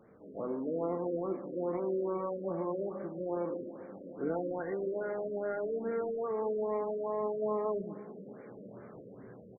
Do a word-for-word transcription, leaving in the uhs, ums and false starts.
والله أكبر الله أكبر لا إله إلا الله